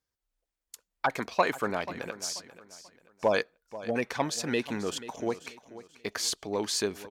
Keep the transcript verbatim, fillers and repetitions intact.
I can play for ninety minutes, but when it comes to making those quick, explosive